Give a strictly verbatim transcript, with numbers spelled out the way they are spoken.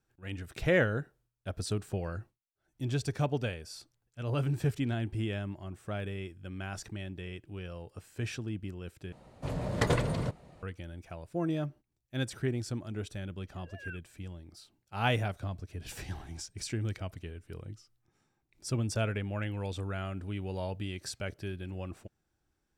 Range of Care, episode four, in just a couple days. At eleven fifty-nine p.m. on Friday, the mask mandate will officially be lifted in Oregon and California, and it's creating some understandably complicated feelings. I have complicated feelings, extremely complicated feelings. So when Saturday morning rolls around, we will all be expected in one form